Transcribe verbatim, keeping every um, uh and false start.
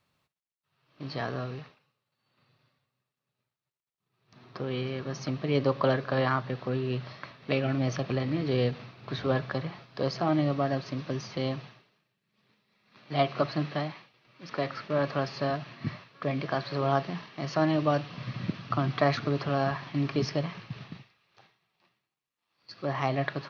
ज़्यादा हो गया। तो ये बस सिंपल ये दो कलर का यहाँ पे कोई बैकग्राउंड में ऐसा कलर नहीं है जो ये कुछ वर्क करे। तो ऐसा होने के बाद आप सिंपल से लाइट का ऑप्शन पे है, इसका एक्सप्लोर थोड़ा सा ट्वेंटी का आसपास बढ़ाते हैं। ऐसा होने के बाद कॉन्ट्रास्ट को भी थोड़ा इंक्रीज करें, इसके बाद हाईलाइट को